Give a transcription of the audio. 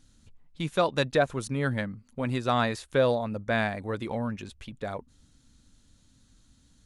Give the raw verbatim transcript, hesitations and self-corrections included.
He felt that death was near him when his eyes fell on the bag where the oranges peeped out.